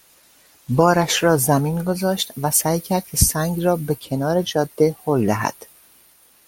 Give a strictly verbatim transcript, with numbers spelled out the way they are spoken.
بارش را زمین گذاشت و سعی کرد که سنگ را به کنار جاده هل دهد.